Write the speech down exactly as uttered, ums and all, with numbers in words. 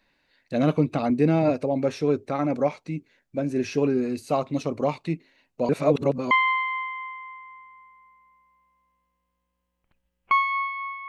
يعني انا كنت عندنا طبعا بقى الشغل بتاعنا براحتي، بنزل الشغل الساعه اتناشر براحتي، بعرف قوي